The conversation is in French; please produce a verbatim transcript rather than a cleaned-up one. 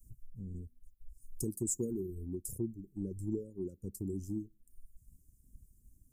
Euh, quel que soit le, le trouble, la douleur ou la pathologie,